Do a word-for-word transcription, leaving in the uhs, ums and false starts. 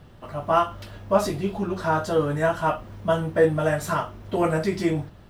ครับป้าว่าสิ่งที่คุณลูกค้าเจอเนี่ยครับมันเป็นแมลงสาบตัวนั้นจริง